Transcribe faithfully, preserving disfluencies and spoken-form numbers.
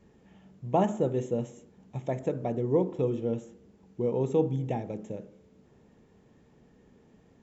bus services affected by the road closures will also be diverted